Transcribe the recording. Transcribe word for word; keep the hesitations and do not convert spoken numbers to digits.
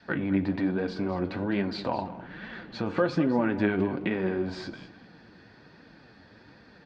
or you need to do this in order to reinstall. So the first thing you want to do is